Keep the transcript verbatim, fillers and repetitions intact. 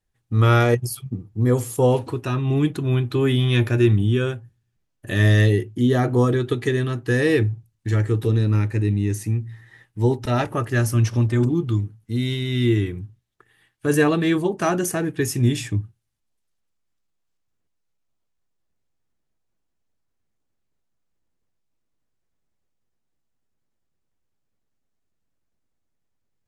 Mas o meu foco tá muito, muito em academia. É, e agora eu tô querendo até, já que eu tô, né, na academia, assim, voltar com a criação de conteúdo e fazer ela meio voltada, sabe, pra esse nicho.